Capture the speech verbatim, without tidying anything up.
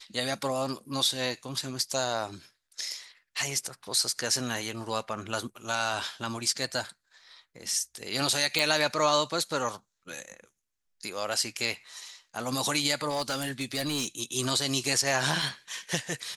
Ya había probado, no sé, ¿cómo se llama esta? Hay estas cosas que hacen ahí en Uruapan, las- la, la morisqueta. Este, yo no sabía que él había probado, pues, pero eh, digo, ahora sí que a lo mejor y ya he probado también el pipián y, y, y no sé ni qué sea.